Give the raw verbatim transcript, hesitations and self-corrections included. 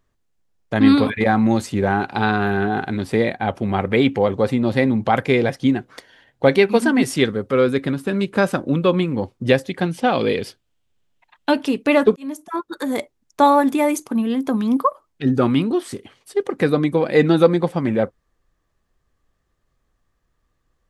También Mm, podríamos ir a, a, a, no sé, a fumar vape o algo así, no sé, en un parque de la esquina. Cualquier cosa me sirve, pero desde que no esté en mi casa un domingo, ya estoy cansado de eso. ok, pero ¿Tú? ¿tienes todo, eh, todo el día disponible el domingo? El domingo sí, sí, porque es domingo, eh, no es domingo familiar.